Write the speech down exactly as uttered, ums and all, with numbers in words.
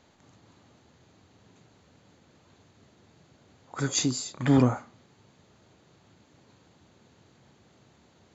выключись дура